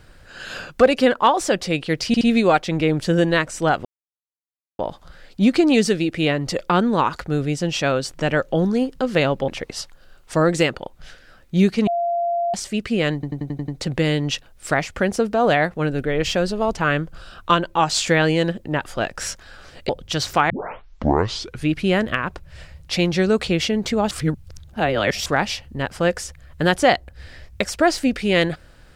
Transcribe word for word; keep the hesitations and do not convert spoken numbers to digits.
But it can also take your T V watching game to the next level. You can use a V P N to unlock movies and shows that are only available in countries. For example, you can use V P N to binge Fresh Prince of Bel-Air, one of the greatest shows of all time, on Australian Netflix. Just fire the V P N app, change your location to Australia, Fresh, Netflix, and that's it. ExpressVPN